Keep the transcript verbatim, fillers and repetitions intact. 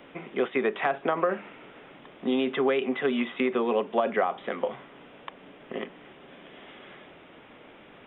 you'll see the test number. You need to wait until you see the little blood drop symbol. Right.